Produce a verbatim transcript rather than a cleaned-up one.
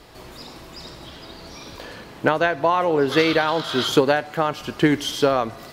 Now that bottle is eight ounces, so that constitutes um,